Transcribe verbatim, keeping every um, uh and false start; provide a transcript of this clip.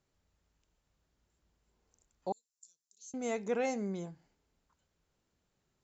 okko премия грэмми